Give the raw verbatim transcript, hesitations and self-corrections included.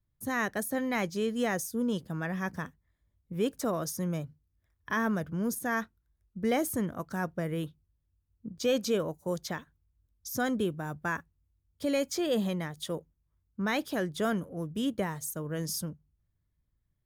sa a ƙasar Najeriya su ne kamar haka: Victor Osimhen, Ahmed Musa, Blessing Okagbare, J J Okocha, Sunday Baba, Kelechi Iheanacho, Michael John Obi da sauransu.